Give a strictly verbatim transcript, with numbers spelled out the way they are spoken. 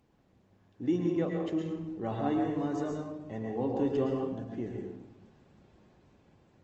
Lim Yeok Chun, Rahayu Mahzam, and Walter John Napier.